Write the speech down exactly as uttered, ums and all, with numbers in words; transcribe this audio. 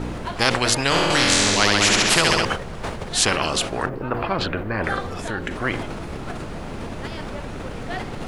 That was no reason why you should kill him, said Osborn in the positive manner of the third degree.